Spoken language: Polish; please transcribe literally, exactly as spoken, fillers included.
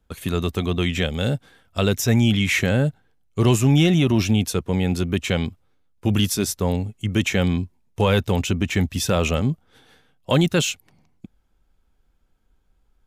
za chwilę do tego dojdziemy, ale cenili się, rozumieli różnicę pomiędzy byciem publicystą i byciem poetą czy byciem pisarzem. Oni też